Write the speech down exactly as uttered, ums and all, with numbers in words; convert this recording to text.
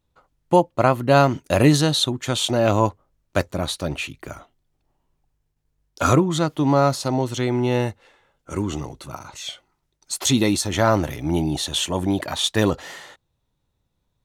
Popravda ryze současného Petra Stančíka. Hrůza tu má samozřejmě různou tvář. Střídají se žánry, mění se slovník a styl.